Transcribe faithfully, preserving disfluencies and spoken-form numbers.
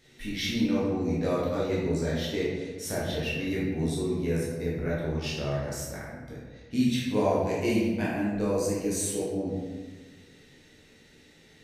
پیشین و رویدادهای گذشته سرچشمه بزرگی از عبرت و هشدار هستند. هیچ واقعه‌ای به اندازه سقوط